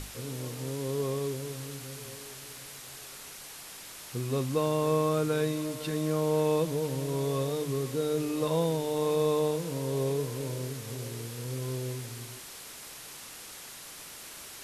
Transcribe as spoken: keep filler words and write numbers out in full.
صلى الله عليك يا عبد الله